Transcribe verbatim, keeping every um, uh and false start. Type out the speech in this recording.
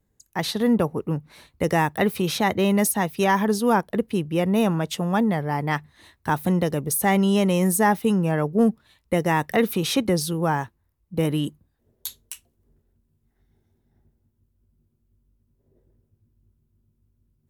ashirin da hudu daga ƙarfe sha ɗaya na safiya har zuwa ƙarfe biyar na yammacin wannan rana, kafin daga bisani yanayin zafin ya ragu daga ƙarfe shida zuwa dare.